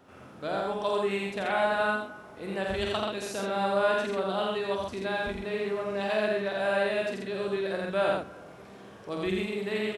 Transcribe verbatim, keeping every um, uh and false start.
باب قوله تعالى إن في خلق السماوات والأرض واختلاف الليل والنهار لآيات لأولي الألباب. وبه إليه